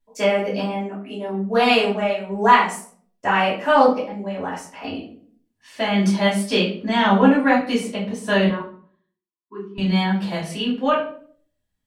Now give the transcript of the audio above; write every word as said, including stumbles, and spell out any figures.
and, you know, way, way less Diet Coke and way less pain. Fantastic. Now, I want to wrap this episode up with you now, Cassie. What